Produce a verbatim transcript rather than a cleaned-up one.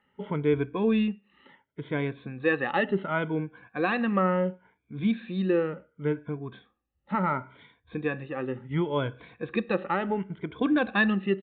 von David Bowie ist ja jetzt ein sehr, sehr altes Album. Alleine mal, wie viele, na gut, haha, sind ja nicht alle, You All. Es gibt das Album, es gibt hunderteinundvierzig